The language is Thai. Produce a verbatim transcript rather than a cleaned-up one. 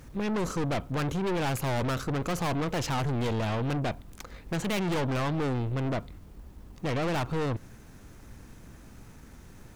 ไม่มือคือแบบวันที่มีเวลาซ้อมมาคือมันก็ซ้อมตั้งแต่เช้าถึงเย็นแล้วมันแบบนักแสดงยมแล้วมึงมันแบบอยากได้เวลาเพิ่ม